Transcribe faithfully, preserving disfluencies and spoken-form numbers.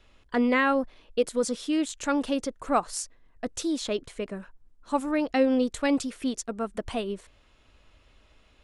And now it was a huge truncated cross, a T-shaped figure, hovering only twenty feet above the pave.